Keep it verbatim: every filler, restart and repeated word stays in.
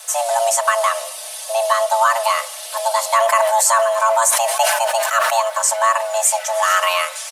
Saya belum bisa padam. Dibantu warga, petugas damkar berusaha menerobos titik-titik api yang tersebar di sejumlah area.